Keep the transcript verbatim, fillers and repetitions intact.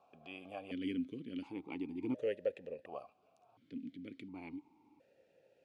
di ñaan yàlla yërëm ko yàlla xare ko àjjana ji gën a kawe ci barke borom Tuubaa tam ci barke baayam